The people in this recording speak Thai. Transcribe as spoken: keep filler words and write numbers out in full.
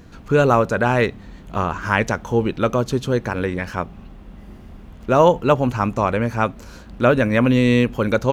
เพื่อเราจะได้หายจากโควิดแล้วก็ช่วยๆกันอะไรอย่างเงี้ยครับแล้วแล้วผมถามต่อได้ไหมครับแล้วอย่างเงี้ยมันมีผลกระทบ